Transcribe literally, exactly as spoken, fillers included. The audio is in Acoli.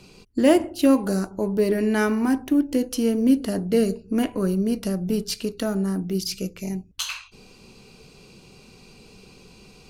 Lek coga obedo nam ma tute tye mita adek me o i mita abic ki tona abic keken.